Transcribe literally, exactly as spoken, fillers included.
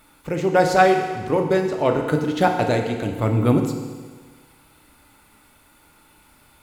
فرٛٮ۪شو diced برٛوڈ beans آرڈرٕ خٲطرٕ چھا ادٲیگی کنفٔرم گٔمٕژ؟